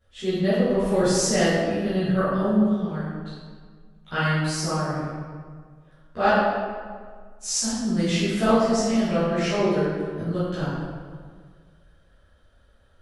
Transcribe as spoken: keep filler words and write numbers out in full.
She had never before said, even in her own heart, "I am sorry." But suddenly she felt his hand on her shoulder and looked up.